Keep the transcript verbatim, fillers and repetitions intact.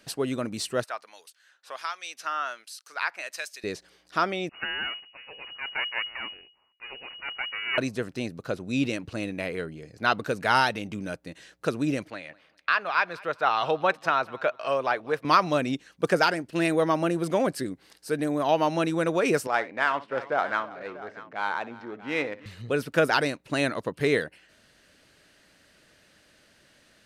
That's where you're going to be stressed out the most. So how many times, because I can attest to this, how many all these different things because we didn't plan in that area. It's not because God didn't do nothing, because we didn't plan. I know I've been stressed out a whole bunch of times because, uh, like with my money, because I didn't plan where my money was going to. So then when all my money went away, it's like, now I'm stressed out. Now I'm like, hey, listen, God, I need you again. But it's because I didn't plan or prepare.